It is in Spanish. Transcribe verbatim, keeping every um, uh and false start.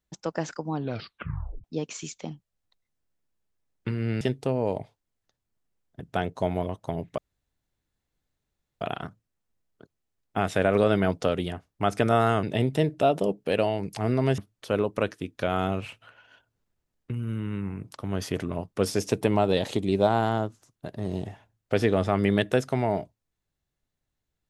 tocas como los ya existen. Mm, siento tan cómodos como pa- para hacer algo de mi autoría. Más que nada, he intentado, pero aún no me suelo practicar, mm, ¿cómo decirlo? Pues este tema de agilidad. eh, pues sí, o sea, mi meta es como